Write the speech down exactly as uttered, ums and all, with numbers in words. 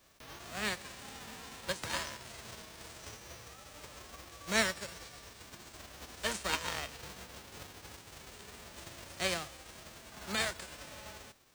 Let's ride. America, let's ride. Hey, y'all. America.